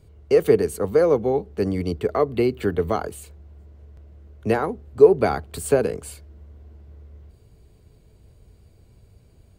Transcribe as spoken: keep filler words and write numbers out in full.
If it is available, then you need to update your device. Now, go back to Settings.